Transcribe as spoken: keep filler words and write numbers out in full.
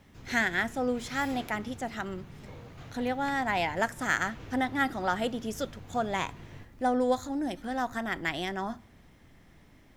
หาโซลูชันในการที่จะทำเขาเรียกว่าอะไรอะรักษาพนักงานของเราให้ดีที่สุดทุกคนแหละเรารู้ว่าเขาเหนื่อยเพื่อเราขนาดไหนอะเนาะ